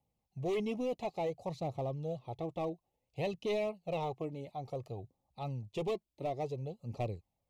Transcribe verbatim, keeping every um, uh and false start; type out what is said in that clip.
बयनिबो थाखाय खर्सा खालामनो हाथावथाव हेल्थकेयार राहाफोरनि आंखालखौ आं जोबोद रागा जोंनो ओंखारो।